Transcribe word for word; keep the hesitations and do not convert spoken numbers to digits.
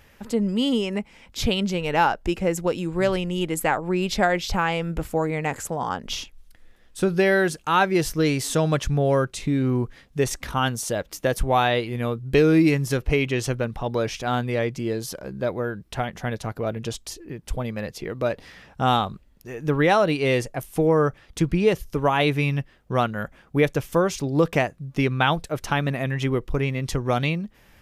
often mean changing it up, because what you really need is that recharge time before your next launch. So there's obviously so much more to this concept. That's why, you know, billions of pages have been published on the ideas that we're t- trying to talk about in just twenty minutes here. But um, the reality is, for to be a thriving runner, we have to first look at the amount of time and energy we're putting into running